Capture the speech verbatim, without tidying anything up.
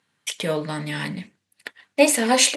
Dik yoldan yani. Neyse haşlayalım